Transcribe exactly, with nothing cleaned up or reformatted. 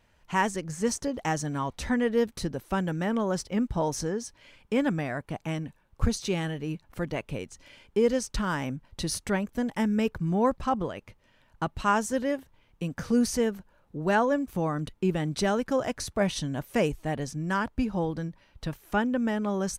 has existed as an alternative to the fundamentalist impulses in America and Christianity for decades. It is time to strengthen and make more public a positive, inclusive, well-informed evangelical expression of faith that is not beholden to fundamentalist